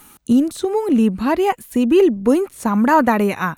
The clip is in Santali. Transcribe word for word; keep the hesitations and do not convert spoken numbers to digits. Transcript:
ᱤᱧ ᱥᱩᱢᱩᱝ ᱞᱤᱵᱷᱟᱨ ᱨᱮᱭᱟᱜ ᱥᱤᱵᱤᱞ ᱵᱟᱹᱧ ᱥᱟᱢᱲᱟᱣ ᱫᱟᱲᱮᱭᱟᱜᱼᱟ ᱾